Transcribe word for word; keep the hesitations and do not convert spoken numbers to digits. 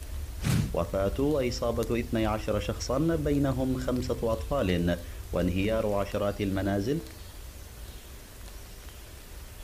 وفاة وإصابة اثني عشر شخصا بينهم خمسة أطفال وانهيار عشرات المنازل